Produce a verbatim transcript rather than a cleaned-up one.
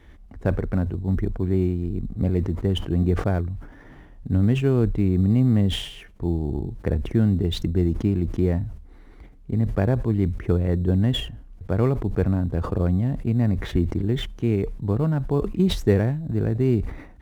θα έπρεπε να το πούν πιο πολύ οι μελετητές του εγκεφάλου. Νομίζω ότι οι μνήμες που κρατιούνται στην παιδική ηλικία είναι πάρα πολύ πιο έντονες, παρόλα που περνάνε τα χρόνια, είναι ανεξίτηλες και μπορώ να πω ύστερα, δηλαδή